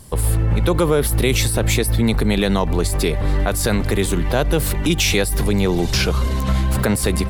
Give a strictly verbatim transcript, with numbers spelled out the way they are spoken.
Итоговая встреча с общественниками Ленобласти, оценка результатов и чествование лучших. В конце декабря